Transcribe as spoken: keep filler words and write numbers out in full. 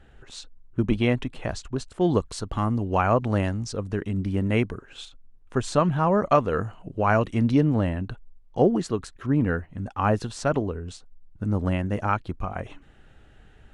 who began to cast wistful looks upon the wild lands of their Indian neighbors. For somehow or other, wild Indian land always looks greener in the eyes of settlers than the land they occupy.